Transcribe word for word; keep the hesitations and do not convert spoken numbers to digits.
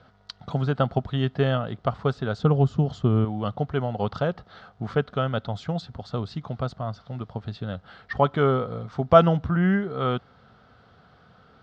quand vous êtes un propriétaire et que parfois c'est la seule ressource euh, ou un complément de retraite, vous faites quand même attention. C'est pour ça aussi qu'on passe par un certain nombre de professionnels. Je crois qu'il ne euh, faut pas non plus... Euh,